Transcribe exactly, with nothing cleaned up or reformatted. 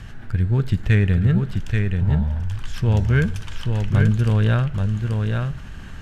그리고 디테일에는, 그리고 디테일에는 어, 수업을 수업을 만들어야 만들어야